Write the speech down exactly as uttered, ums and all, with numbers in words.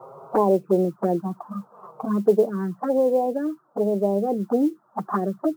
तारीख लिमिट पर जाता है। तो यहाँ पे जो आंसर हो जाएगा वो हो जाएगा डी अठारह सौ